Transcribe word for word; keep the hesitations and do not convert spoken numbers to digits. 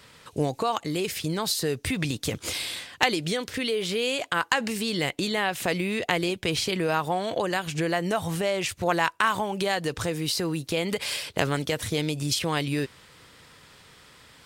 ou encore les finances publiques. Allez, bien plus léger, à Abbeville, il a fallu aller pêcher le hareng au large de la Norvège pour la harengade prévue ce week-end. La vingt-quatrième édition a lieu